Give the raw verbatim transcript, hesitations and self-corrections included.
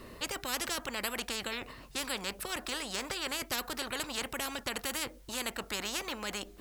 இந்த பாதுகாப்பு நடவடிக்கைகள் எங்கள் நெட்வொர்க்கில் எந்த இணைய தாக்குதல்களும் ஏற்படாமல் தடுத்தது எனக்கு பெரிய நிம்மதி.